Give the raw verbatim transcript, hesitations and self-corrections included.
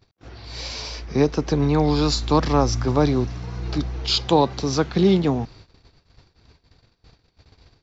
Это ты мне уже сто раз говорил. Ты что-то заклинил.